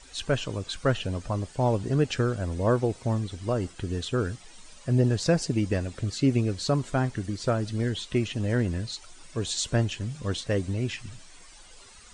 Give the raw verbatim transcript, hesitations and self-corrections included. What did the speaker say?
special expression upon the fall of immature and larval forms of life to this earth, and the necessity then of conceiving of some factor besides mere stationariness, or suspension, or stagnation.